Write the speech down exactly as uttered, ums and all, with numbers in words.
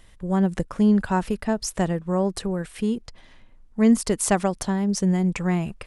one of the clean coffee cups that had rolled to her feet, rinsed it several times, and then drank.